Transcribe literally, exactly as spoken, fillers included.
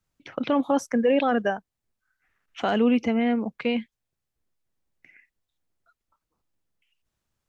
قلت لهم خلاص اسكندرية الغردقة. فقالوا لي تمام اوكي.